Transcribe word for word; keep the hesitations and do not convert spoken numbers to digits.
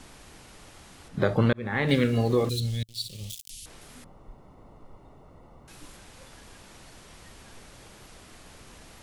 ده كنا بنعاني من الموضوع ده زمان الصراحة.